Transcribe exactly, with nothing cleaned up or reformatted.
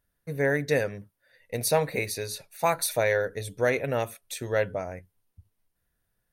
very dim. In some cases, foxfire is bright enough to read by.